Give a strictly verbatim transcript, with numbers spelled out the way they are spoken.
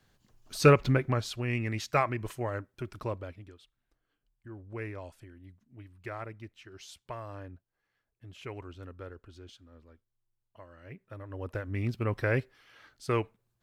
set up to make my swing, and he stopped me before I took the club back. And he goes, "You're way off here. You, we've got to get your spine and shoulders in a better position." I was like, "All right, I don't know what that means, but okay." So